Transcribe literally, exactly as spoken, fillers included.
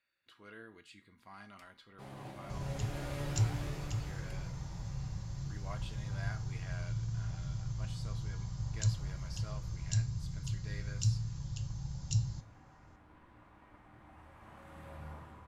Twitter, which you can find on our Twitter profile. Here at Rewatch Any of That, we had uh, a bunch of stuff. We had guests. We had myself. We had Spencer Davis.